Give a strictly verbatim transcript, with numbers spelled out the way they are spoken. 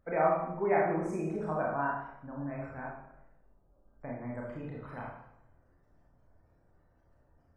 เดี๋ยวกูอยากรู้ซีนที่เขาแบบว่าน้องไนท์ครับแต่งงานกับพี่เถอะครับ